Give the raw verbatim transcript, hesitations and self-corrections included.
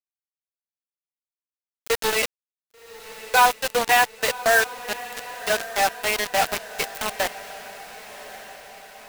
guys to go half of it first and just have later, that way you get something.